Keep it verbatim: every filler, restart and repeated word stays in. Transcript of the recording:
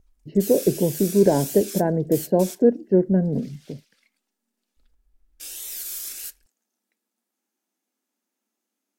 e configurate tramite software giornalmente.